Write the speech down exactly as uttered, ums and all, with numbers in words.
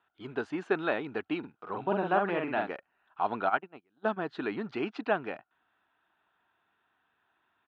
இந்த சீசன்ல இந்த டீம் ரொம்ப நல்லா விளையாடினாங்க. அவங்க ஆடின எல்லா மேட்ச்லயும் ஜெயிச்சிட்டாங்க.